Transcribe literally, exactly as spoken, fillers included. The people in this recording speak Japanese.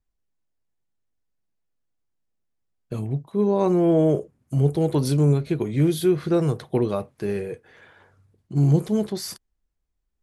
いや、僕はあの、もともと自分が結構優柔不断なところがあって、もともと